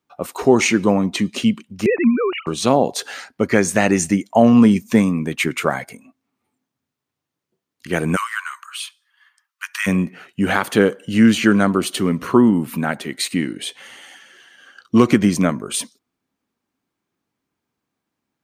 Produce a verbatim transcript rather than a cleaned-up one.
of course you're going to keep getting those results because that is the only thing that you're tracking. You got to know your numbers, but then you have to use your numbers to improve, not to excuse. Look at these numbers.